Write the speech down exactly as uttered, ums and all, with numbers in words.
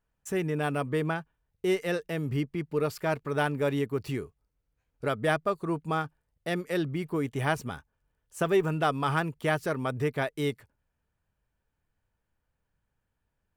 सय निनानब्बेमा एएलएमभिपी पुरस्कार प्रदान गरिएको थियो र व्यापक रूपमा एमएलबीको इतिहासमा सबैभन्दा महान् क्याचरमध्येका एक।